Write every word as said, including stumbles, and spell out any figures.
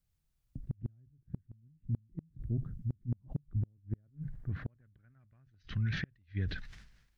Die Gleise zwischen München und Innsbruck müssen noch ausgebaut werden, bevor der Brenner Basistunnel fertig wird.